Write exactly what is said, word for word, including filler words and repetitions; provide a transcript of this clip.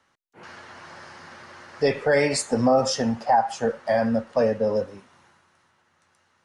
They praised the motion capture and the playability.